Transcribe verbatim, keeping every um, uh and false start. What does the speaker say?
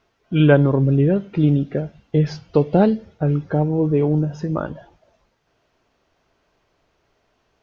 La normalidad clínica es total al cabo de una semana.